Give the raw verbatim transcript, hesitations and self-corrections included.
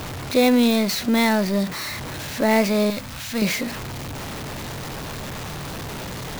Jamie smells fatty fish.